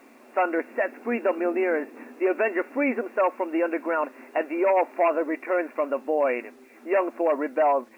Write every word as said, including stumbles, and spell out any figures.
Thunder sets free the Mjolnirs. The Avenger frees himself from the underground, and the All-Father returns from the void. Young Thor rebels.